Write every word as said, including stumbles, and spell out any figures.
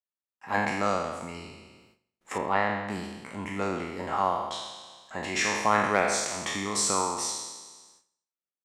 and love me, for I am meek and lowly in heart, and ye shall find rest unto your souls.